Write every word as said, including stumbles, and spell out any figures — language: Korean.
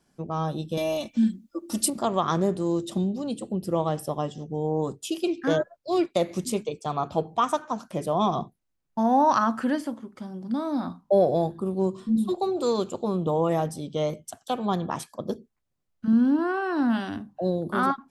가 이게 음. 그 부침가루 안에도 전분이 조금 들어가 있어가지고 튀길 때, 아, 구울 때, 부칠 때 있잖아. 더 바삭바삭해져. 어, 아, 그래서 그렇게 하는구나. 어, 어. 그리고 음. 소금도 조금 넣어야지 이게 짭짤하니 맛있거든. 음. 어, 그래서 아,